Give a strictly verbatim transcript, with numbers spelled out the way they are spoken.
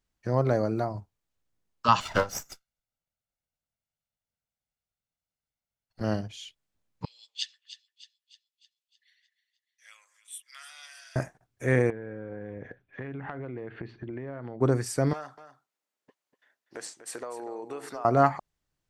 كده ولا يولعوا؟ صح يا اسطى. ماشي. اسمها ايه؟ ايه الحاجة اللي في اللي هي موجودة في السماء، بس بس لو ضفنا عليها